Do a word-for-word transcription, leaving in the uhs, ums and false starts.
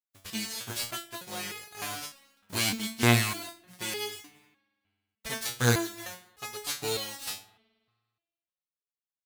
peace respectively as we begin the Pittsburgh Public Schools